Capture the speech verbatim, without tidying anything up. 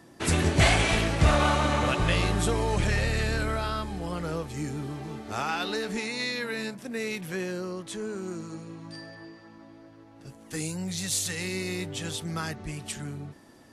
My name's O'Hare, I'm one of you. I live here in Thneedville too. The things you say just might be true.